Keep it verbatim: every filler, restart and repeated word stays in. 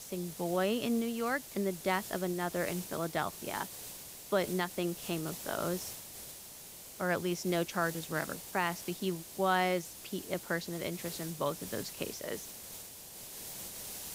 missing boy in New York and the death of another in Philadelphia, but nothing came of those. Or at least no charges were ever pressed, but he was a person of interest in both of those cases.